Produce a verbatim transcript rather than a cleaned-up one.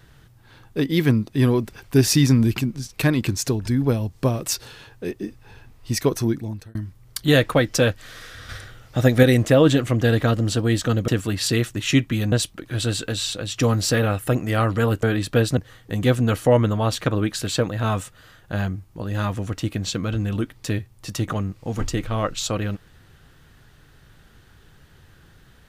Even, you know, this season, they can, Kenny can still do well, but it, he's got to look long term. Yeah, quite, uh, I think, very intelligent from Derek Adams the way he's going to be relatively safe. They should be in this because, as, as as John said, I think they are relatively out of his business. And given their form in the last couple of weeks, they certainly have, um, well, they have overtaken St Mirren. They look to, to take on, overtake Hearts, sorry, on